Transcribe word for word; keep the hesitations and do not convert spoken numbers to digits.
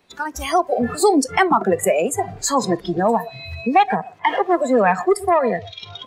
Kan ik je helpen om gezond en makkelijk te eten, zoals met quinoa. Lekker en ook nog eens heel erg goed voor je.